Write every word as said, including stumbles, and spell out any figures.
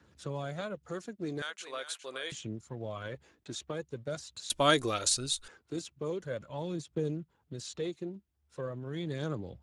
So I had a perfectly natural explanation for why, despite the best spyglasses, this boat had always been mistaken for a marine animal.